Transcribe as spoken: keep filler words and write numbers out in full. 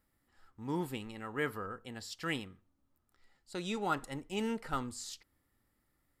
moving in a river, in a stream. So you want an income stream.